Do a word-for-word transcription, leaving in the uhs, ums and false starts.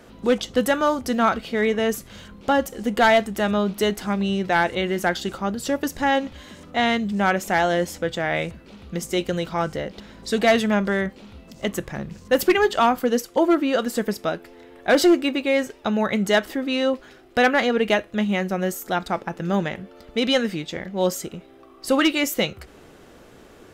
which the demo did not carry this, but the guy at the demo did tell me that it is actually called a Surface Pen and not a stylus, which I mistakenly called it. So guys, remember, it's a pen. That's pretty much all for this overview of the Surface Book. I wish I could give you guys a more in-depth review, but I'm not able to get my hands on this laptop at the moment. Maybe in the future, we'll see. So what do you guys think?